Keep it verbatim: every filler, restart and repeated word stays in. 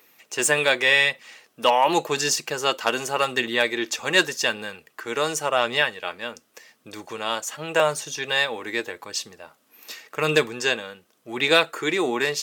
제 생각에 너무 고지식해서 다른 사람들 이야기를 전혀 듣지 않는 그런 사람이 아니라면 누구나 상당한 수준에 오르게 될 것입니다. 그런데 문제는 우리가 그리 오랜